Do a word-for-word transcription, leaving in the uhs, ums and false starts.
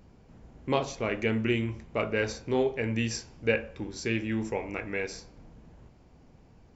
Much like gambling, but there's no Andy's Dad to save you from nightmares.